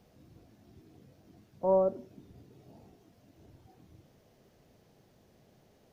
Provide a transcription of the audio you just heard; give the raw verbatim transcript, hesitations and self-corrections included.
और